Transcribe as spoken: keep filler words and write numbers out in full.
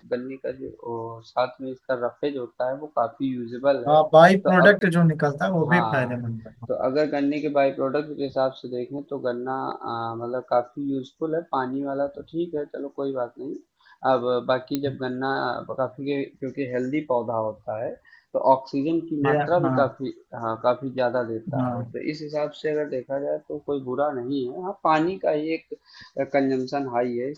गन्ने का जो और साथ में इसका रफेज होता है वो काफी यूजेबल है। हाँ, बाई तो अब प्रोडक्ट जो निकलता है वो भी हाँ, फायदेमंद है। तो अगर गन्ने के बाई प्रोडक्ट के हिसाब से देखें तो गन्ना आ, मतलब काफी यूजफुल है। पानी वाला तो ठीक है, चलो कोई बात नहीं। अब बाकी जब गन्ना काफी के- क्योंकि हेल्दी पौधा होता है तो ऑक्सीजन की ये मात्रा भी हाँ। काफी, हाँ काफी ज्यादा देता है। हाँ। तो इस हिसाब से अगर देखा जाए तो कोई बुरा नहीं है। हाँ, पानी का ही एक कंजम्पशन हाई है।